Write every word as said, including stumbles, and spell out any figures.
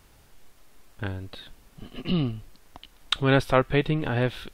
And when I start painting, I have